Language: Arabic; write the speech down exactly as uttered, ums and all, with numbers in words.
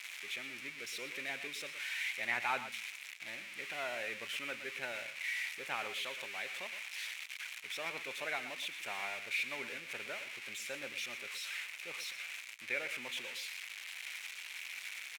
في الشامبيونز ليج، بس قلت ان هي هتوصل يعني هتعدي. لقيتها برشلونه اديتها اديتها على وشها وطلعتها. وبصراحه كنت بتفرج على الماتش بتاع برشلونه والانتر ده، وكنت مستني برشلونه تخسر تخسر. انت ايه رايك في الماتش ده اصلا؟